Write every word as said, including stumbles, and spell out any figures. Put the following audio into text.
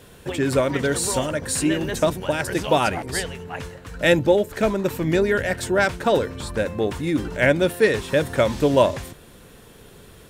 onto their sonic sealed tough plastic bodies. And both come in the familiar X-Wrap colors that both you and the fish have come to love.